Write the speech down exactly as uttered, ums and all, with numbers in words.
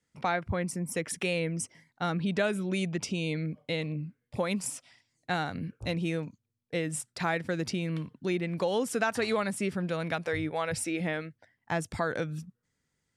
five points in six games. Um, he does lead the team in points, um, and he is tied for the team lead in goals. So that's what you want to see from Dylan Guenther. You want to see him as part of